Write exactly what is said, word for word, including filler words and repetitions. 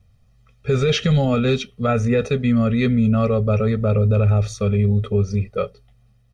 پزشک معالج وضعیت بیماری مینا را برای برادر هفت سالهی او توضیح داد.